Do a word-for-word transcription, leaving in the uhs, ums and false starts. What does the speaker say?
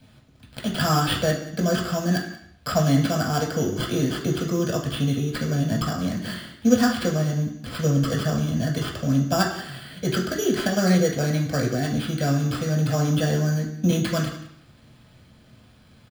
part that the most common comment on articles is it's a good opportunity to learn Italian. You would have to learn fluent Italian at this point, but it's a pretty accelerated learning program if you go into an Italian jail and need to